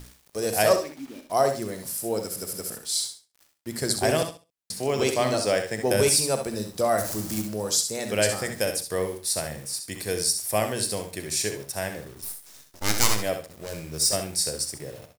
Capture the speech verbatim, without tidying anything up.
But it felt I, like you were arguing for the for the, for the first. Because I don't for the farmers. Up, I think well, that's, waking up in the dark would be more standard. But I time. think that's bro science because farmers don't give a shit what time it is. Waking up when the sun says to get up.